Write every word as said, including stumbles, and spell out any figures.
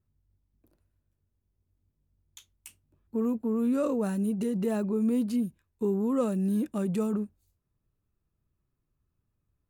Kùrukùru yóò wà ní dédé aago méjì òwúrọ̀ ní Ọjọ́rú.